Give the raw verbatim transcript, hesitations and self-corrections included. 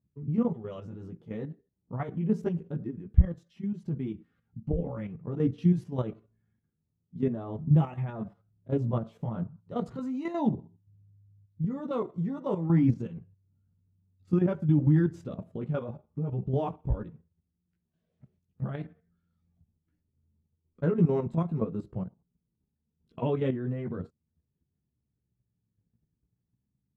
you don't realize it as a kid, right? You just think uh, parents choose to be boring, or they choose to, like, you know, not have as much fun. No, it's because of you. You're the you're the reason. So they have to do weird stuff, like have a have a block party, right? I don't even know what I'm talking about at this point. Oh yeah, your neighbors.